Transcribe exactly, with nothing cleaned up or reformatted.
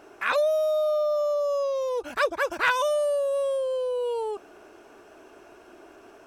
Ow! Ow, ow, ow!